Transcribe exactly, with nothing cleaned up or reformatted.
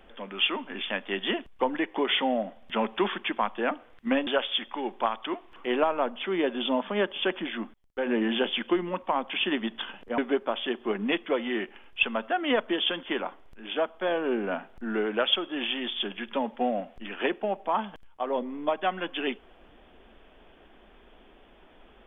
en dessous, et c'est interdit. Comme les cochons, ils ont tout foutu par terre, mais des asticots partout. Et là, là-dessous, il y a des enfants, il y a tout ça qui joue. Ben, les asticots, ils montent partout sur les vitres. Et on devait passer pour nettoyer ce matin, mais il n'y a personne qui est là. J'appelle le, la sodégiste du tampon, il ne répond pas. Alors, madame la directrice,